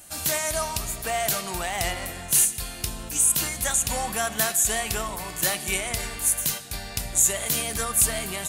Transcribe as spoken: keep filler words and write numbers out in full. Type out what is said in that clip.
Pero, pero no jest. I spytasz Boga, dlaczego tak jest, że nie doceniasz